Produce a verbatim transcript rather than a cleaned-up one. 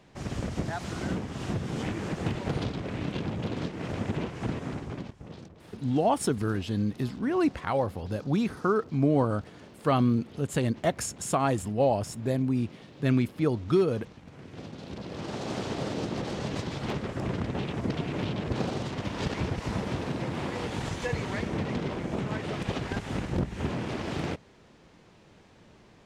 Loss aversion is really powerful, that we hurt more from, let's say, an X size loss than we than we feel good.